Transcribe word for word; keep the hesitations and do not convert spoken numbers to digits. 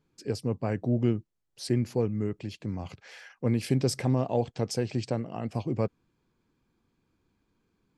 erstmal bei Google sinnvoll möglich gemacht. Und ich finde, das kann man auch tatsächlich dann einfach über